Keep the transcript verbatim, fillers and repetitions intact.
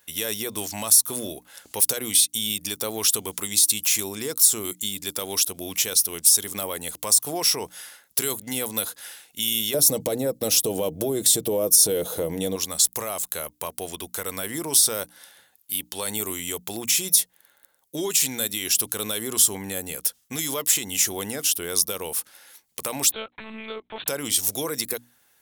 Я еду в Москву, повторюсь, и для того, чтобы провести чил-лекцию, и для того, чтобы участвовать в соревнованиях по сквошу трехдневных. И ясно, понятно, что в обоих ситуациях мне нужна справка по поводу коронавируса, и планирую ее получить. Очень надеюсь, что коронавируса у меня нет. Ну и вообще ничего нет, что я здоров. Потому что, повторюсь, в городе как...